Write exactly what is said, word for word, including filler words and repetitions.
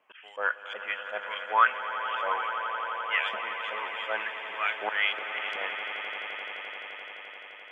for iTunes nine point one. So, yeah, iTunes will run Black Rain and